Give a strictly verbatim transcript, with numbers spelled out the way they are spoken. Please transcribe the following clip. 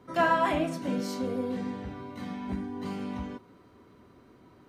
ก็ให้ไปเชื่อ